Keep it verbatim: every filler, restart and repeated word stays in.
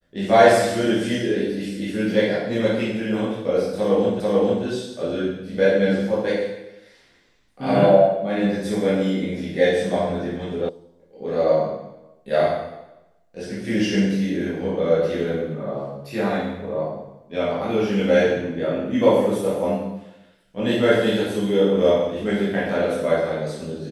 Ich weiß, ich würde viel, ich, ich würde direkt Abnehmer kriegen für den Hund, weil es ein toller Hund, toller Hund ist. Also die werden mir sofort weg. Mhm. Aber meine Intention war nie, irgendwie Geld zu machen mit dem Hund oder, oder ja, es gibt viele schöne Tiere, äh, Tiere im äh, Tierheim oder ja, andere schöne Welten. Wir haben einen Überfluss davon. Und ich möchte nicht dazu, oder ich möchte keinen Teil dazu beitragen, dass Hunde